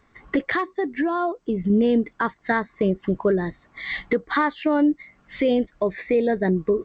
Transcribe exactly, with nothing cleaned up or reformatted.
The cathedral is named after Saint Nicholas, the patron saint of sailors and boats.